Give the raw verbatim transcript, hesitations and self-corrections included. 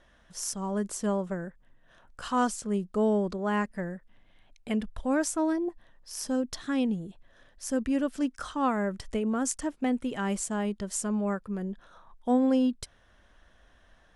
solid silver, costly gold lacquer, and porcelain so tiny, so beautifully carved they must have meant the eyesight of some workman only